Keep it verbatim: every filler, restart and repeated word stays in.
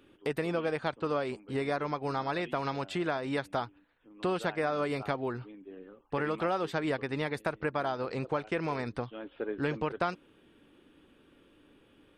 He tenido que dejar todo ahí. Llegué a Roma con una maleta, una mochila y ya está. Todo se ha quedado ahí en Kabul. Por el otro lado, sabía que tenía que estar preparado en cualquier momento. Lo importante